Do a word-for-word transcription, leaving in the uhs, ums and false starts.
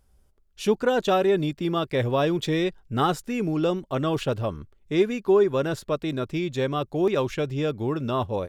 શુક્રાચાર્ય નીતિમાં કહેવાયું છે, નાસ્તિ મૂલં અનૌષધમ, એવી કોઈ વનસ્પતિ નથી જેમાં કોઈ ઔષધીય ગુણ ન હોય.